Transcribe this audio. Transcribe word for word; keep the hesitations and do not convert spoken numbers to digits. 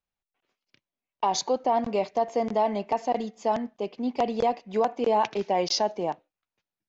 Askotan gertatzen da nekazaritzan teknikariak joatea eta esatea.